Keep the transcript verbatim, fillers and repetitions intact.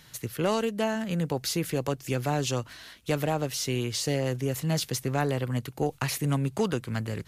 στη Φλόριντα. Είναι υποψήφιο, από ό,τι διαβάζω, για βράβευση σε διεθνές φεστιβάλ ερευνητικού αστυνομικού ντοκιμαντέρ